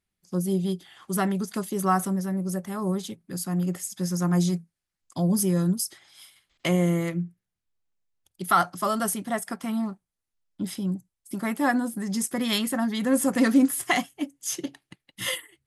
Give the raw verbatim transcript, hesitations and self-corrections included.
Inclusive, os amigos que eu fiz lá são meus amigos até hoje. Eu sou amiga dessas pessoas há mais de onze anos. É, E fa- falando assim, parece que eu tenho, enfim, cinquenta anos de de experiência na vida, eu só tenho vinte e sete.